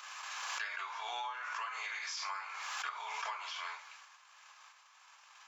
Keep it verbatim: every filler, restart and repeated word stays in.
That the whole planet is mine. The whole point is mine.